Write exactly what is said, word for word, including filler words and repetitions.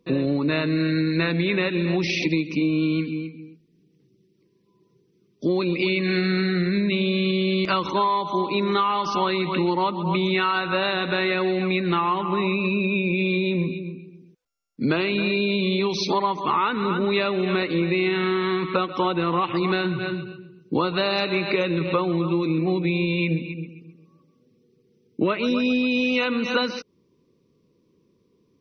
لَتَكُونَنَّ مِنَ الْمُشْرِكِينَ قُلْ إِنِّي أَخَافُ إِنْ عَصَيْتُ رَبِّي عَذَابَ يَوْمٍ عَظِيمٍ مَنْ يُصْرَفْ عَنْهُ يَوْمَئِذٍ فَقَدْ رَحِمَهُ وَذَلِكَ الْفَوْزُ الْمُبِينُ وَإِنْ يَمْسَسْكَ